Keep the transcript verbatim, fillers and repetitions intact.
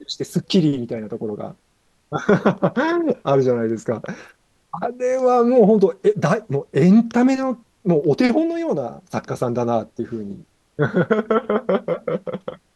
してスッキリみたいなところがあるじゃないですか。あれはもう本当、え、だい、もうエンタメの、もうお手本のような作家さんだなっていうふうに